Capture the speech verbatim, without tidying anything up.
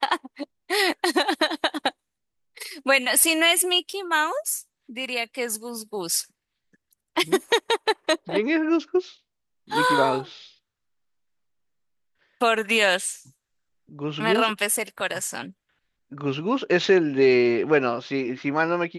Bueno, si no es Mickey Mouse, diría que es Gus Gus. ¿Mm? ¿Quién es Gus Gus? Mickey Mouse. Por Dios, Gus me Gus. rompes el corazón. Gus Gus es el de, bueno, si, si mal no me equivoco.